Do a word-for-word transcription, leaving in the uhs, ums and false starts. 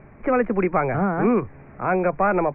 வளைச்சு பிடிப்பாங்க. அங்க பாரு நம்ம